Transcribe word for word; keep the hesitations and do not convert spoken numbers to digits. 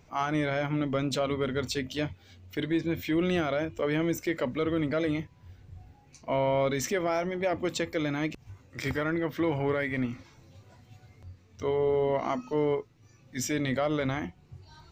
आ नहीं रहा है। हमने बंद चालू कर कर चेक किया, फिर भी इसमें फ्यूल नहीं आ रहा है। तो अभी हम इसके कपलर को निकालेंगे और इसके वायर में भी आपको चेक कर लेना है कि करंट का फ्लो हो रहा है कि नहीं। तो आपको इसे निकाल लेना है।